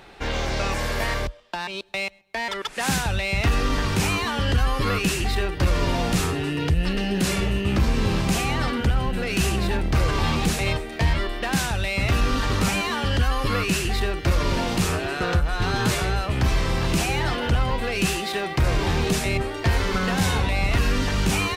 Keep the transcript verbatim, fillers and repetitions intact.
Darling, have no place to go. Have no place to go. Darling, have no place to go. Have no place to go.